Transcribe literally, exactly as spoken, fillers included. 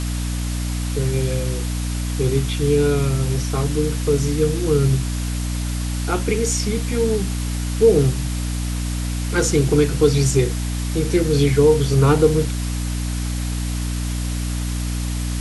É, ele tinha, esse álbum fazia um ano. A princípio, bom, assim, como é que eu posso dizer? Em termos de jogos, nada muito